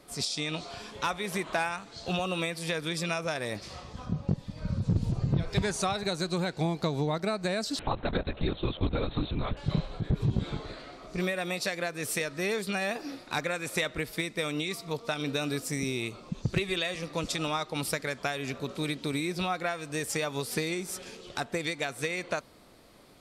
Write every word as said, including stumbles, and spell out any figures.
assistindo a visitar o Monumento Jesus de Nazaré. E a T V Sage, Gazeta do Recôncavo, agradece. Está aberto aqui as suas considerações finais. Primeiramente, agradecer a Deus, né? Agradecer a prefeita Eunice por estar me dando esse privilégio de continuar como secretário de Cultura e Turismo. Agradecer a vocês, a T V Gazeta.